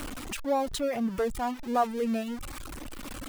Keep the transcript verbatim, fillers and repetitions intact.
Walter and Bertha, lovely name.